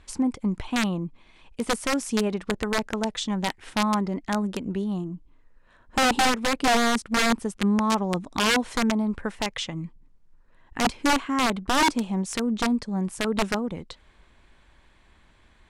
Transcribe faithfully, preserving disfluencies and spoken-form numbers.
embarrassment and pain is associated with the recollection of that fond and elegant being, whom he had recognized once as the model of all feminine perfection, and who had been to him so gentle and so devoted.